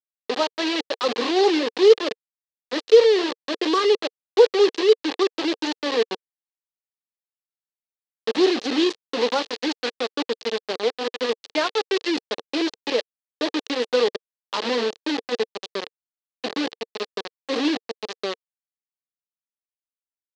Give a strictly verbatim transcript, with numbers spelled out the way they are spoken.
У вас есть огромный выбор. Зачем этой маленькой? Вот мой человек приходит ко мне через дорогу. Вы родились, чтобы ваша жизнь прошла только через дорогу. Я говорю, вся ваша жизнь, семьдесят лет, только через дорогу. А мой сын ходит через дорогу. И дочь через дорогу. И внук через дорогу.